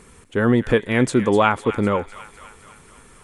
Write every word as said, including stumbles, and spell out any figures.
Jeremy Pitt answered the laugh with an oath.